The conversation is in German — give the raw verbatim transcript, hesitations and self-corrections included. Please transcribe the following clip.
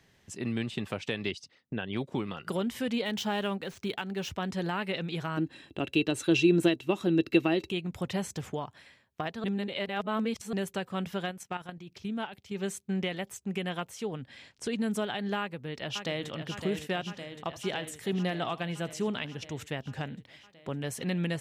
in München verständigt. Nanju Kuhlmann. Grund für die Entscheidung ist die angespannte Lage im Iran. Dort geht das Regime seit Wochen mit Gewalt gegen Proteste vor. Weitere in der Ministerkonferenz waren die Klimaaktivisten der letzten Generation. Zu ihnen soll ein Lagebild erstellt und geprüft werden, ob sie als kriminelle Organisation eingestuft werden können. Bundesinnenminister